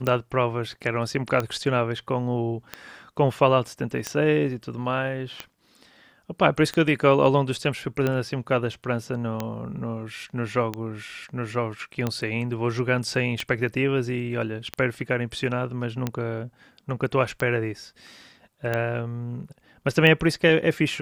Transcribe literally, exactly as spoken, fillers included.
dado provas que eram assim um bocado questionáveis com o, com o Fallout setenta e seis e tudo mais. Opa, é por isso que eu digo que ao, ao longo dos tempos fui perdendo assim um bocado a esperança no, nos, nos, jogos, nos jogos que iam saindo. Vou jogando sem expectativas e, olha, espero ficar impressionado, mas nunca nunca estou à espera disso. Um, mas também é por isso que é, é fixe